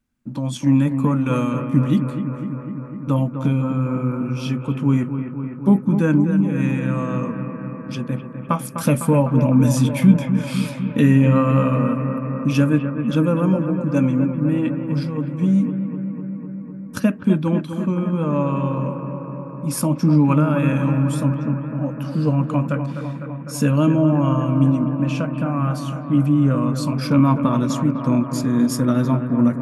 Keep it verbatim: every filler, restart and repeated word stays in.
dans une école euh, publique. Donc, euh, j'ai côtoyé beaucoup d'amis et euh, j'étais pas très fort dans mes études et euh, j'avais j'avais vraiment beaucoup d'amis. Mais aujourd'hui, très peu d'entre eux, euh, ils sont toujours là et on sommes tou- toujours en contact. C'est vraiment euh, minime. Mais chacun a suivi euh, son chemin par la suite, donc c'est c'est la raison pour laquelle